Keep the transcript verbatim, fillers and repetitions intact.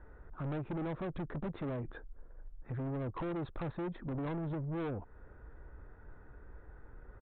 I make him an offer to capitulate, if he will accord us passage with the honours of war.